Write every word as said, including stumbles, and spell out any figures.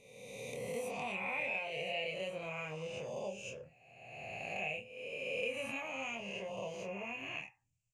It's not right. It doesn't align with your culture. It is not align with your culture. Why not?